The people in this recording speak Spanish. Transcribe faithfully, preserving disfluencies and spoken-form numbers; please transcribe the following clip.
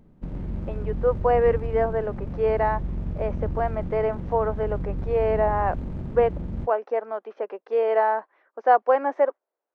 En YouTube puede ver videos de lo que quiera, eh, se puede meter en foros de lo que quiera, ver cualquier noticia que quiera. O sea, pueden hacer